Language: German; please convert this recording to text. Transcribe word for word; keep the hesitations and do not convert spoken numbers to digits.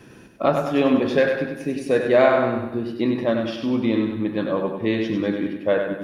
Astrium beschäftigt sich seit Jahren durch interne Studien mit den europäischen Möglichkeiten